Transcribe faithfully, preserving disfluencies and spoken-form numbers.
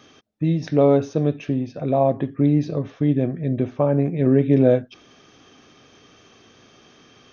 These lower symmetries allow degrees of freedom in defining irregular geometries.